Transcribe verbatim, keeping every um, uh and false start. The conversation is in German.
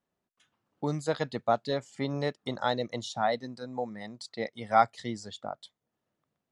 Unsere Debatte findet in einem entscheidenden Moment der Irak-Krise statt.